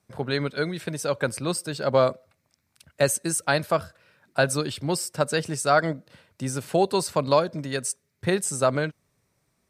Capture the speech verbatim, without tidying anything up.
Problem mit. Irgendwie finde ich es auch ganz lustig, aber es ist einfach, also ich muss tatsächlich sagen, diese Fotos von Leuten, die jetzt Pilze sammeln,